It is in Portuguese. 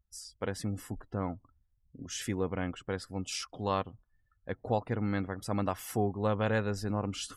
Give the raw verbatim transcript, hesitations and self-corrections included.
parece um foguetão. Os fila brancos parece que vão descolar a qualquer momento, vai começar a mandar fogo, labaredas enormes de